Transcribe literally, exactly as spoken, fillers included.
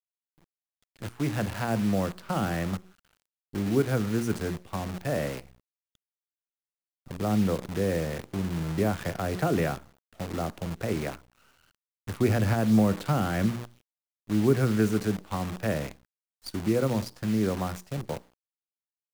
If we had had more time, we would have visited Pompeii. Hablando de un viaje a Italia, o la Pompeia. If we had had more time, we would have visited Pompeii. Si hubiéramos tenido más tiempo,